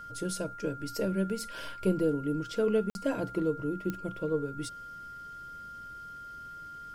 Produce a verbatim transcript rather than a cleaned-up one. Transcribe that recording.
საბჭოების წევრების, გენდერული მრჩევლების და ადგილობრივი თვითმმართველობების